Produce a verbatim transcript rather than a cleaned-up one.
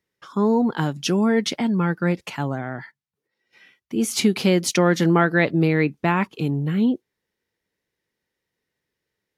home of George and Margaret Keller. These two kids, George and Margaret, married back in nineteen